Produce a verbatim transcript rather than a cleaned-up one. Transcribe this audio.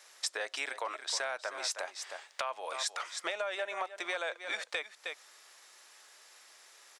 ja kirkon säätämistä tavoista. Meillä on, Jani-Matti, vielä yhteen